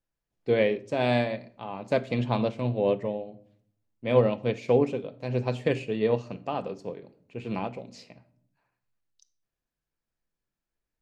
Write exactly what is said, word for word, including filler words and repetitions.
对，在啊，在平常的生活中，没有人会收这个，但是它确实也有很大的作用。这是哪种钱？